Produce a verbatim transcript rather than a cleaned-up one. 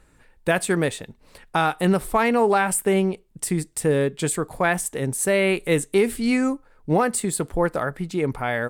That's your mission. Uh, and the final last thing to, to just request and say is if you want to support the R P G Empire,